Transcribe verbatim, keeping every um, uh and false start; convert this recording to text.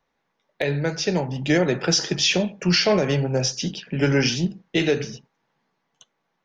Elles maintiennent en vigueur les prescriptions touchant la vie monastique, le logis et l'habit.